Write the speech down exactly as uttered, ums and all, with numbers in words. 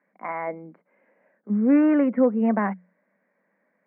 and really talking about